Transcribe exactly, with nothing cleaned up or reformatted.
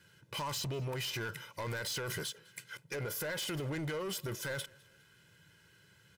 possible moisture on that surface. And the faster the wind goes, the faster